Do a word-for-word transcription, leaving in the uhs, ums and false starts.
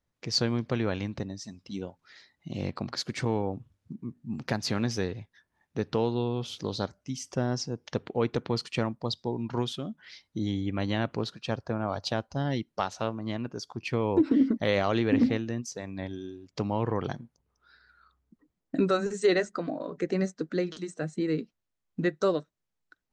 que soy muy polivalente en ese sentido. Eh, como que escucho mm, canciones de, de todos los artistas. Eh, te- hoy te puedo escuchar un post-punk ruso y mañana puedo escucharte una bachata y pasado mañana te escucho eh, a Oliver Heldens en el Tomorrowland. Entonces, si eres como que tienes tu playlist así de, de todo.